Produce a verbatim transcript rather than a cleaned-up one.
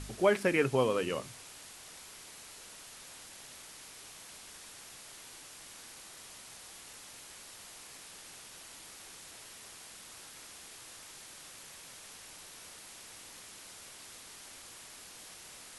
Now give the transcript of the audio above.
¿Cuál sería el juego de Joan?